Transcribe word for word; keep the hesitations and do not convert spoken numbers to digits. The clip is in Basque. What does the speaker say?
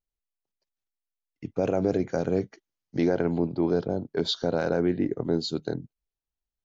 Ipar-amerikarrek Bigarren Mundu Gerran euskara erabili omen zuten.